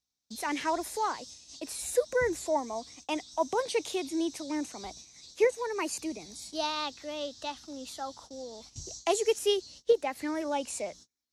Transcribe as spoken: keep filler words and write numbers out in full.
on how to fly. It's super informal, and a bunch of kids need to learn from it. Here's one of my students. Yeah, great. Definitely so cool. As you can see, he definitely likes it.